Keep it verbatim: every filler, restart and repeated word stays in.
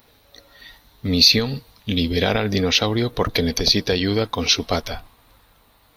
Misión: liberar al dinosaurio porque necesita ayuda con su pata.